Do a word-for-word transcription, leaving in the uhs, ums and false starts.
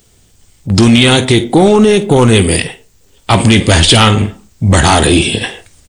दुनिया के कोने कोने में अपनी पहचान बढ़ा रही है।